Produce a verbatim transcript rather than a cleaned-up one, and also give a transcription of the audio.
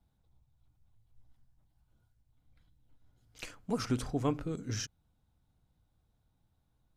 Moi, je le trouve un peu. je-